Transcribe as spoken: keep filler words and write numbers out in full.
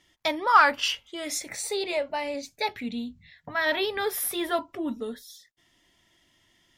In March he was succeeded by his deputy Marinos Sisopoulos.